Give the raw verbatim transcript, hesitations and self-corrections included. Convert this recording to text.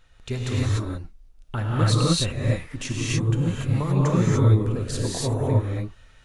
Gentlemen, I must say that you should make my drawing place for quarrelling.